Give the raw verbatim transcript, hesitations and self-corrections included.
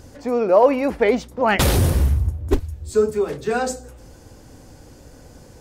Too low, you face blank. So to adjust,